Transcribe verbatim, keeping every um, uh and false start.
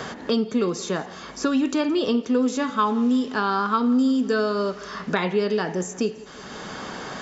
Enclosure. So you tell me enclosure, how many uh, how many the barrier la the stick?